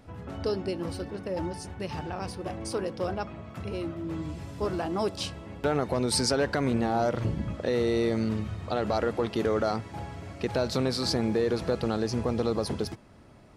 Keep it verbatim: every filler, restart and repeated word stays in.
donde nosotros debemos dejar la basura, sobre todo en la, en, por la noche. Bueno, cuando usted sale a caminar eh, para el barrio a cualquier hora, ¿qué tal son esos senderos peatonales en cuanto a las basuras?